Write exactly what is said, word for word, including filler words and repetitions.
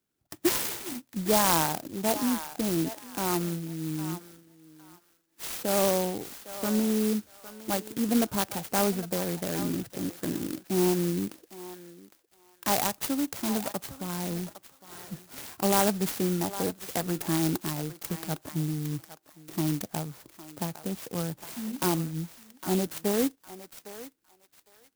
Yeah, let me think. Um, so for me, like even the podcast, that was a very, very new thing for me. And I actually kind of apply a lot of the same methods every time I pick up a new kind of practice or, um, and it's very,